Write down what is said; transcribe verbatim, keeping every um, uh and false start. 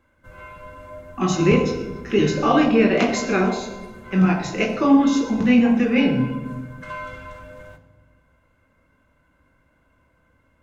As lid krichst allegearre ekstra's en makst ek kans om dingen te winnen.